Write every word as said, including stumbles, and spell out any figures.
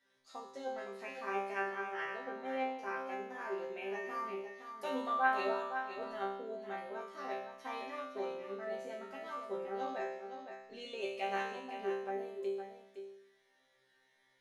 คัลเชอร์ มันคล้าย ๆ กัน อาหารก็คงไม่ได้ต่างกันมาก หรือแม้กระทั่ง ก็รู้มาบ้างแล้วว่า อุณหภูมิ หมายถึงว่า ถ้าแบบไทยหน้าฝน มาเลเซียมันก็หน้าฝน มันก็แบบ relate กันอะ เพราะมันอยู่ประเทศติด